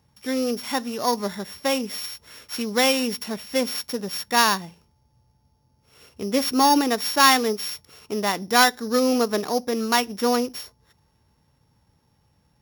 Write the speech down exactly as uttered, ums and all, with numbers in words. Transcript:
streamed heavy over her face. She raised her fist to the sky. In this moment of silence, in that dark room of an open mic joint,